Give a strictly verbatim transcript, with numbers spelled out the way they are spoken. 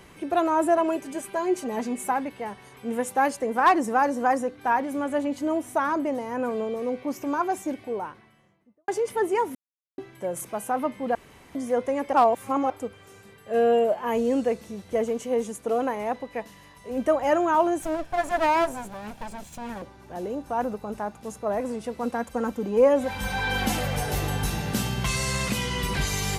que para nós era muito distante, né? A gente sabe que a universidade tem vários e vários e vários hectares, mas a gente não sabe, né? Não, não, não costumava circular. Então a gente fazia voltas, passava por... Eu tenho até uma moto uh, ainda que, que a gente registrou na época. Então eram aulas muito prazerosas, né? Que a gente tinha, além, claro, do contato com os colegas, a gente tinha contato com a natureza.